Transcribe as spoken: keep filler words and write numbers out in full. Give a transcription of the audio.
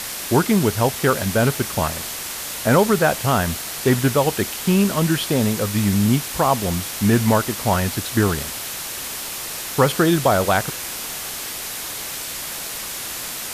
working with healthcare and benefit clients. And over that time, they've developed a keen understanding of the unique problems mid-market clients experience. Frustrated by a lack of